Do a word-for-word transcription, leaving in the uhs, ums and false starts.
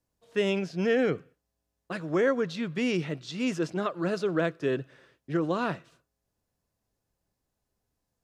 things new. Like, where would you be had Jesus not resurrected your life?